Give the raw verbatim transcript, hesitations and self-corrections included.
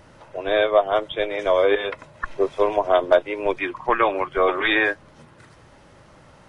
خونه و همچنین آقای دکتر محمدی مدیر کل امور داروی